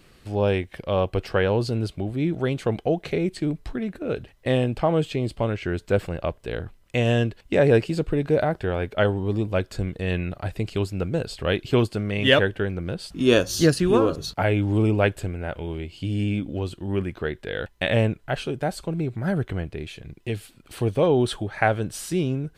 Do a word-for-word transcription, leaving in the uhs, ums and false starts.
like uh portrayals in this movie range from okay to pretty good, and Thomas Jane's Punisher is definitely up there. And yeah, like he's a pretty good actor. Like I really liked him in, I think he was in The Mist, right? He was the main yep. character in The Mist. Yes, yes, he, he was. was. I really liked him in that movie. He was really great there. And actually, that's going to be my recommendation. If for those who haven't seen